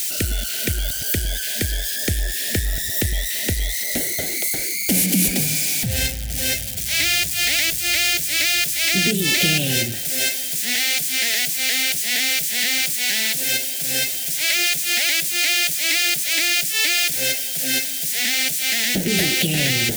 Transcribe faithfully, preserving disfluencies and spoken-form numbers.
Game. Beat Game.